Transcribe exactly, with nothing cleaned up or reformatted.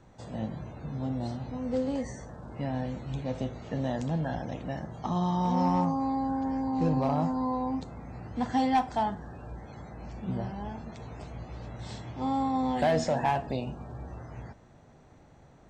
And mana. Ang bilis. Yeah, he got it and then mana like that. Oh. Diba? Nakaila ka. Yeah. Oh. That is so happy.